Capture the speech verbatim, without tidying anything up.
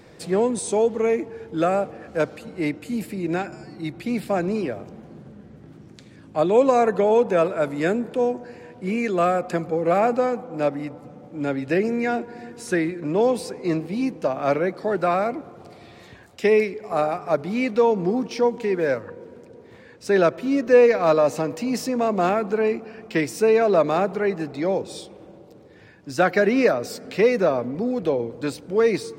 Sobre la Epifanía. A lo largo del Adviento y la temporada navideña se nos invita a recordar que ha habido mucho que ver. Se le pide a la Santísima Madre que sea la Madre de Dios. Zacarías queda mudo después